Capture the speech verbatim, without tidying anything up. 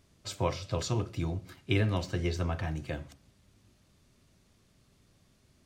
Els forts del selectiu eren els tallers de mecànica.